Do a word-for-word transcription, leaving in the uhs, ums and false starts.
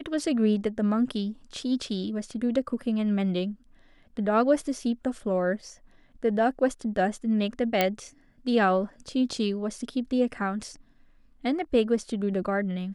It was agreed that the monkey, Chi-Chi, was to do the cooking and mending, the dog was to sweep the floors, the duck was to dust and make the beds, the owl, Choo-Choo, was to keep the accounts, and the pig was to do the gardening.